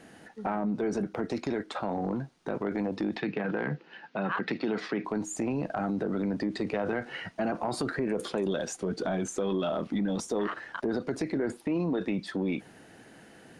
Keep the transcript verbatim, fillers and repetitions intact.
Um, there's a particular tone that we're going to do together, a particular frequency um, that we're going to do together. And I've also created a playlist, which I so love, you know, so there's a particular theme with each week.